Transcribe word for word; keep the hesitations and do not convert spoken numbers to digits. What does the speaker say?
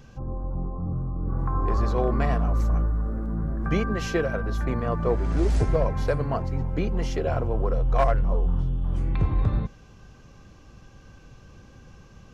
There's this old man out front, beating the shit out of this female Toby. Beautiful dog, seven months. He's beating the shit out of her with a garden hose.